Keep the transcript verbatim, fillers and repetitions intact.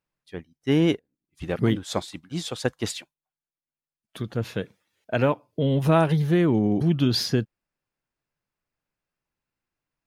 l'actualité, évidemment, oui. nous sensibilise sur cette question. Tout à fait. Alors, on va arriver au bout de cette